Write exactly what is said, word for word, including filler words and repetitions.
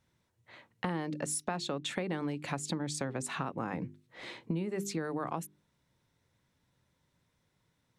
and a special trade-only customer service hotline. New this year, we're also